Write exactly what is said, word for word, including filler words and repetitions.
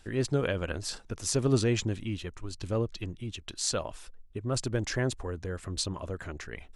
There is no evidence that the civilization of Egypt was developed in Egypt itself. It must have been transported there from some other country.